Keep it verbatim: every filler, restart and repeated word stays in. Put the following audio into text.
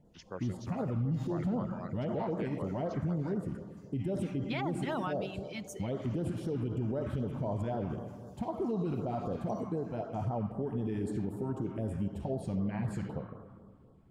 It's kind of a neutral term, right? Okay, it's a riot between races. It doesn't. It yeah, no, false, I mean it's right. It doesn't show the direction of causality. Talk a little bit about that. Talk a bit about how important it is to refer to it as the Tulsa Massacre.